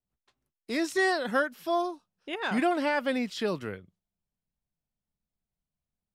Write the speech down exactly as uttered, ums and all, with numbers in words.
Is it hurtful? Yeah. You don't have any children.